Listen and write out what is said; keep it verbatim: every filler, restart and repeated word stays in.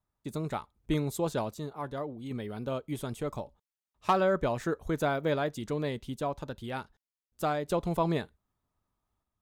即增长，并缩小近 二点五亿美元的预算缺口。哈莱尔表示会在未来几周内提交他的提案。在交通方面，